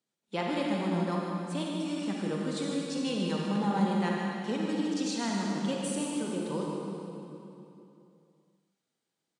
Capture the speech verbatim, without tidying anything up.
敗れたものの、せんきゅうひゃくろくじゅういちねんに行われたケンブリッジシャーの議決選挙で当